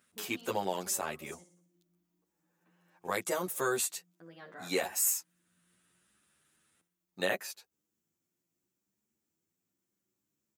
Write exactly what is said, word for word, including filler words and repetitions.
keep them alongside you. Write down first, yes. Next.